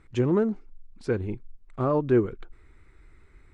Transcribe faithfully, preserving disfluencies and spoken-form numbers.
"Gentlemen," said he, "I'll do it."